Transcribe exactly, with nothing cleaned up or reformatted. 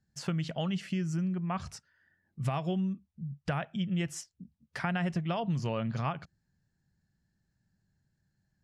Das für mich auch nicht viel Sinn gemacht, warum da ihm jetzt keiner hätte glauben sollen. Gerade